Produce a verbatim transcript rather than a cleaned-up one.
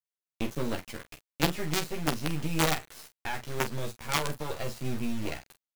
It's electric. Introducing the Z D X, Acura's most powerful S U V yet.